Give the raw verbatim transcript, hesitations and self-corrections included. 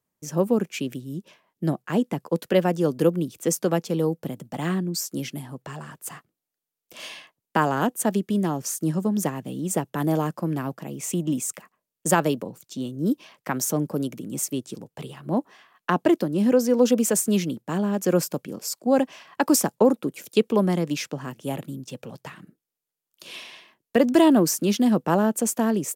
zhovorčivý, no aj tak odprevadil drobných cestovateľov pred bránu Snežného paláca. Palác sa vypínal v snehovom záveji za panelákom na okraji sídliska. Závej bol v tieni, kam slnko nikdy nesvietilo priamo, a preto nehrozilo, že by sa Snežný palác roztopil skôr, ako sa ortuť v teplomere vyšplhá k jarným teplotám. Pred bránou Snežného paláca stáli